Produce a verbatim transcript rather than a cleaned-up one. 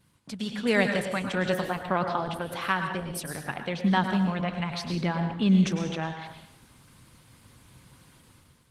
To be clear, at this point, Georgia's electoral college votes have been certified. There's nothing more that can actually be done in Georgia